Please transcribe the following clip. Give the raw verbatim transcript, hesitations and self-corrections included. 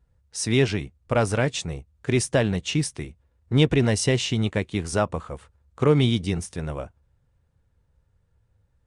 Свежий, прозрачный, кристально чистый, не приносящий никаких запахов, кроме единственного.